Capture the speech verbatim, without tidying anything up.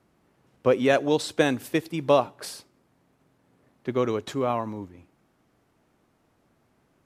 but yet we'll spend fifty bucks to go to a two-hour movie.